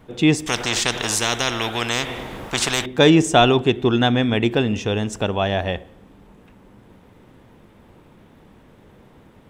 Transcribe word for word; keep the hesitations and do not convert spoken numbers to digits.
पच्चीस प्रतिशत ज़्यादा लोगों ने पिछले कई सालों की तुलना में मेडिकल इंश्योरेंस करवाया है।